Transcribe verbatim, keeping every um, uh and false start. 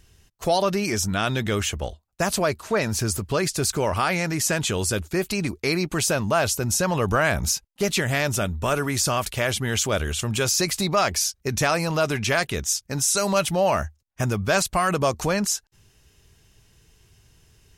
Quality is non-negotiable. That's why Quince is the place to score high-end essentials at fifty to eighty percent less than similar brands. Get your hands on buttery soft cashmere sweaters from just sixty bucks, Italian leather jackets, and so much more. And the best part about Quince?